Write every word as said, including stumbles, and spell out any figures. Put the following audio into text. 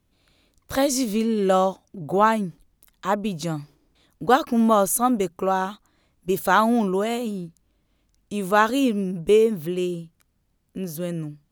treize villes lo Gouagne, Abidjan. Gouakoumor san bekloa bifa hun loei ivoire bé vlé nzouenou.